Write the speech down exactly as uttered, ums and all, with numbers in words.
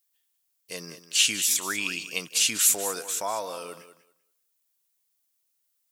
in Q three, in Q four that followed,